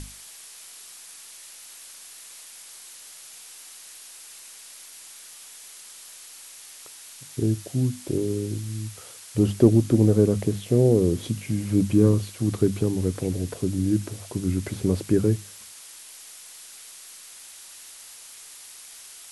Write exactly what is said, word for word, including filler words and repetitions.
Écoute, euh, ben, je te retournerai la question. Euh, si tu veux bien, si tu voudrais bien me répondre en premier pour que je puisse m'inspirer.